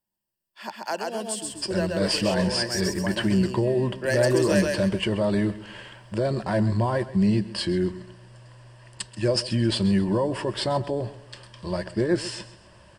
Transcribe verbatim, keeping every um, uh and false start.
I don't want to put and S lines in between the cold value and the temperature value, then I might need to just use a new row, for example, like this,